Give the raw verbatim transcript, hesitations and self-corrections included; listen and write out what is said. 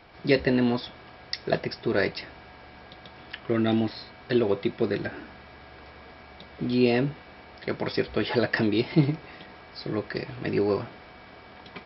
ya tenemos la textura hecha. Clonamos el logotipo de la G M, que por cierto ya la cambié, solo que me dio hueva.